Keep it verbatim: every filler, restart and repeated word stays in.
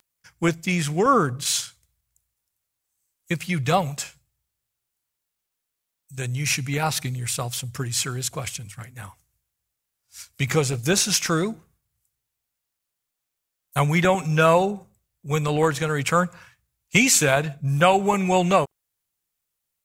with these words. If you don't, then you should be asking yourself some pretty serious questions right now. Because if this is true, and we don't know when the Lord's going to return, he said, no one will know.